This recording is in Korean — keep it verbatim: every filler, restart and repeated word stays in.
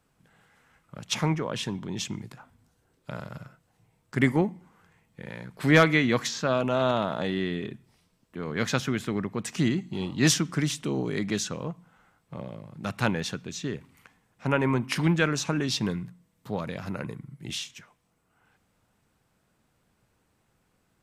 창조하신 분이십니다. 그리고 구약의 역사나 역사 속에서 그렇고 특히 예수 그리스도에게서 나타내셨듯이 하나님은 죽은 자를 살리시는 부활의 하나님이시죠.